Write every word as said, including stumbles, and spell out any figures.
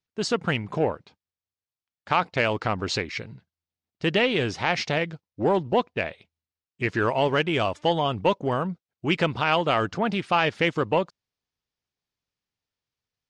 The Supreme Court. Cocktail conversation. Today is hashtag World Book Day. If you're already a full-on bookworm, we compiled our twenty-five favorite books